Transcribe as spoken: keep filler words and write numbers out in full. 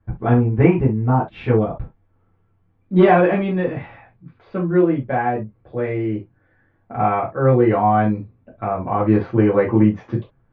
I mean, they did not show up. Yeah, I mean, some really bad play uh, early on, um, obviously, like leads to